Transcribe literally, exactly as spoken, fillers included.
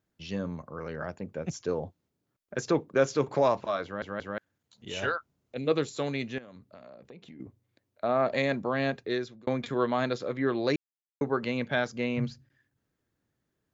Jim earlier. I think that's still that still that still qualifies, right? Right, right. Yeah. Sure. Another Sony Jim. Uh, thank you. Uh, and Brant is going to remind us of your late October Game Pass games.